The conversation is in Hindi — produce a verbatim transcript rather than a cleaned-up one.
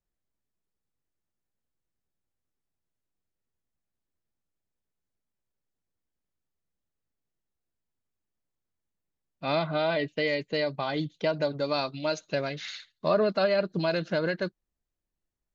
हाँ हाँ, ऐसे ही ऐसे ही। अब भाई क्या दबदबा, मस्त है भाई। और बताओ यार, तुम्हारे फेवरेट